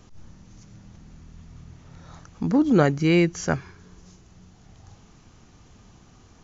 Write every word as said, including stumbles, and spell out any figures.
буду надеяться